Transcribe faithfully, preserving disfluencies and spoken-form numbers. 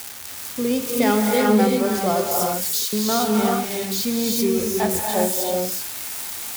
Lee founding member clubs Shima and Shimizu S Pulse.